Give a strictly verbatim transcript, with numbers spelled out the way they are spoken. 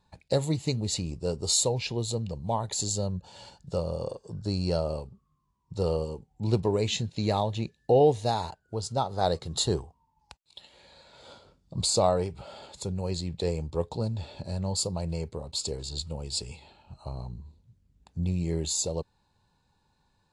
Everything we see, the, the socialism, the Marxism, the, the, uh, the liberation theology, all that was not Vatican two. I'm sorry, it's a noisy day in Brooklyn, and also my neighbor upstairs is noisy. Um, New Year's celebration.